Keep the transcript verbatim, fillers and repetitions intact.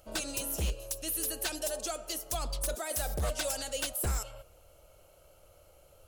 in this hit. This is the time that I drop this bomb. Surprise, I brought you another hit song.